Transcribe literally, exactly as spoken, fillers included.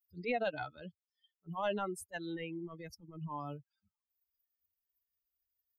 funderar över. Man har en anställning, man vet vad man har.